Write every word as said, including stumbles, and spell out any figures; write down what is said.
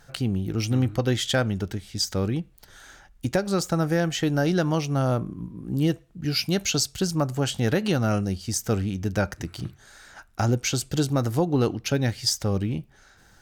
takimi różnymi podejściami do tych historii. I tak zastanawiałem się, na ile można nie, już nie przez pryzmat właśnie regionalnej historii i dydaktyki, ale przez pryzmat w ogóle uczenia historii